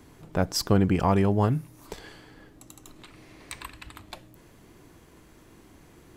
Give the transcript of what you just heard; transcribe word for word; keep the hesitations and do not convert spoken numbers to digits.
That's going to be audio one.